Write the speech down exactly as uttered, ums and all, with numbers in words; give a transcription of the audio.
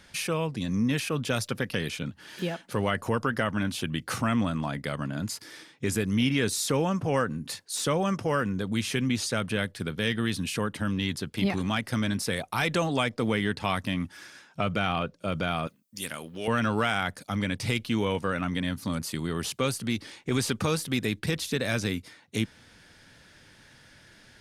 The initial justification yep. for why corporate governance should be Kremlin-like governance is that media is so important, so important that we shouldn't be subject to the vagaries and short-term needs of people yeah. who might come in and say, I don't like the way you're talking about about you know, war in Iraq, I'm going to take you over and I'm going to influence you. We were supposed to be, it was supposed to be, they pitched it as a, a